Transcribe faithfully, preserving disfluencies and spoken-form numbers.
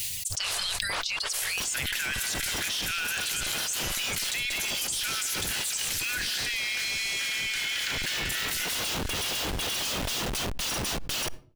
Stefan Judas Priest. Ein kleines Gestalt, die die Botschaft zu verstehen.